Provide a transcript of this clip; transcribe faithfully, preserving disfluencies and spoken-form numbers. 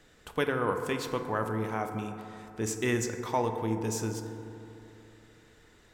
Twitter or Facebook, wherever you have me. This is a colloquy. This is